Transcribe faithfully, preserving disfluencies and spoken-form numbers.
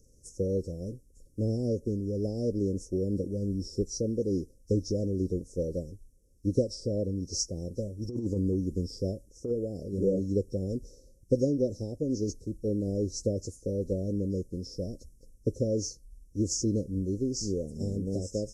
fall down. Now, I have been reliably informed that when you shoot somebody, they generally don't fall down. You get shot and you just stand there. You don't even know you've been shot for a while. You know, yeah. You look down. But then what happens is people now start to fall down when they've been shot because you've seen it in movies. Yeah, and that's,